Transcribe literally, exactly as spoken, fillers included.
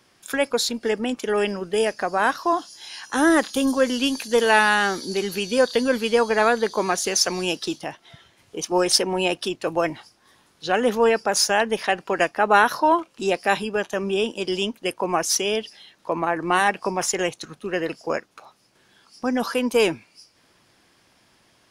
fleco simplemente lo enudé acá abajo. Ah, tengo el link de la, del video, tengo el video grabado de cómo hacer esa muñequita, o ese muñequito. Bueno, ya les voy a pasar, dejar por acá abajo y acá arriba también el link de cómo hacer, cómo armar, cómo hacer la estructura del cuerpo. Bueno, gente,